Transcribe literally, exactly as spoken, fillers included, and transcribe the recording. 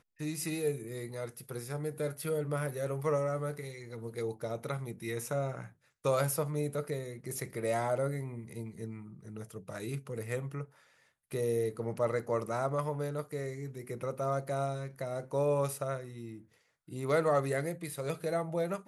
Sí, sí, en, en Archi- precisamente Archivo del Más Allá era un programa que como que buscaba transmitir esa, todos esos mitos que, que se crearon en, en, en, en nuestro país, por ejemplo, que como para recordar más o menos que, de qué trataba cada, cada cosa y, y bueno, habían episodios que eran buenos